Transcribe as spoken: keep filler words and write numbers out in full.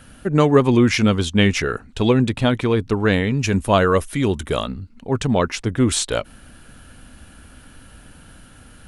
No revolution of his nature to learn to calculate the range and fire a field gun or to march the goose step.